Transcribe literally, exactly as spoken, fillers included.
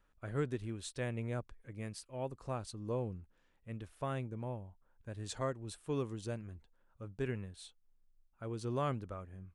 I heard that he was standing up against all the class alone and defying them all, that his heart was full of resentment, of bitterness. I was alarmed about him.